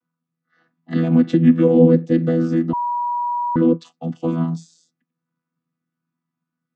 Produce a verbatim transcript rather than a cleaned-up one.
La moitié du bureau était basée dans l'autre en province.